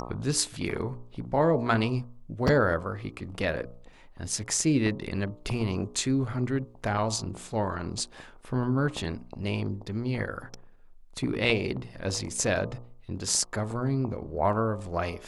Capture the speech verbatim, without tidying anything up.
With this view, he borrowed money wherever he could get it, and succeeded in obtaining two hundred thousand florins from a merchant named Demir, to aid, as he said, in discovering the water of life.